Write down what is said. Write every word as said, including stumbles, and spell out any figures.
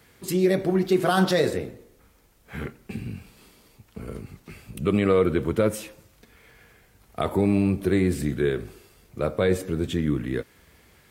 Republicii franceze. Domnilor deputați, acum trei zile, la paisprezece iulie,